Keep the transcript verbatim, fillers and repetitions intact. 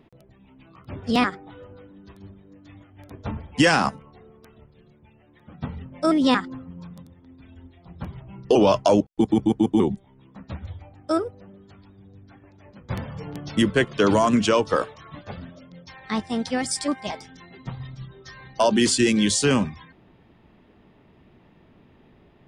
Yeah. Yeah. Oh yeah. Oh uh, oh ooh, ooh, ooh, ooh. Ooh? You picked the wrong Joker. I think you're stupid. I'll be seeing you soon.